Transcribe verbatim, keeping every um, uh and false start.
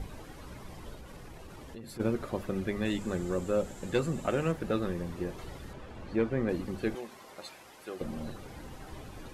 You see that coffin thing there? You can like rub that. It doesn't. I don't know if it does anything yet. The other thing that you can tickle, I still don't know.